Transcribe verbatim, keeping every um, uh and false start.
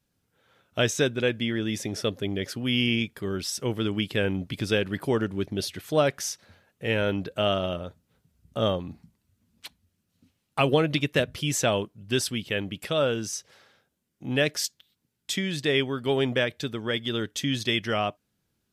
I said that I'd be releasing something next week or over the weekend because I had recorded with Mister Flex, and uh, um, I wanted to get that piece out this weekend because next Tuesday we're going back to the regular Tuesday drop.